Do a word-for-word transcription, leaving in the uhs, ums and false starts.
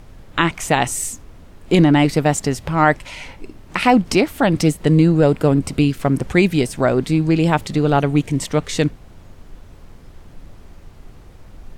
access in and out of Estes Park. How different is the new road going to be from the previous road? Do you really have to do a lot of reconstruction?